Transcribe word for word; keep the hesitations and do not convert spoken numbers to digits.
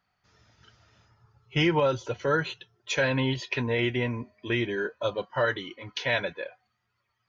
He was the first Chinese-Canadian leader of a party in Canada.